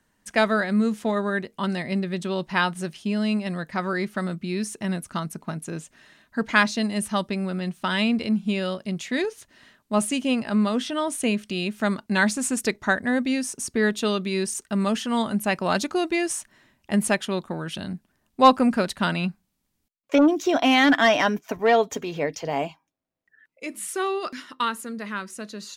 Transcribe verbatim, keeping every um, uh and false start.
discover and move forward on their individual paths of healing and recovery from abuse and its consequences. Her passion is helping women find and heal in truth while seeking emotional safety from narcissistic partner abuse, spiritual abuse, emotional and psychological abuse, and sexual coercion. Welcome, Coach Connie. Thank you, Anne. I am thrilled to be here today. It's so awesome to have such a